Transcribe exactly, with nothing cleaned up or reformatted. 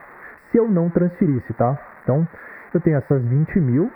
se eu não transferisse, tá? Então, eu tenho essas vinte mil,